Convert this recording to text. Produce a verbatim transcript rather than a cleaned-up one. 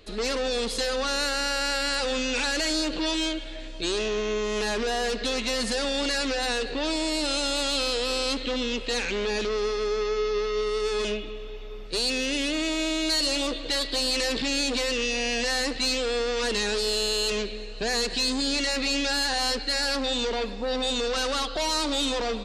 اصبروا سواء عليكم إنما تجزون ما كنتم تعملون إن المتقين في جنات ونعيم فاكهين بما آتاهم ربهم ووقاهم ربهم